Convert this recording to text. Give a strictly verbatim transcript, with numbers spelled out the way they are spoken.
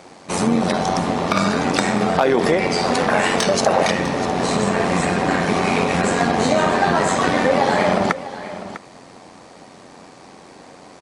Are you okay? Just okay.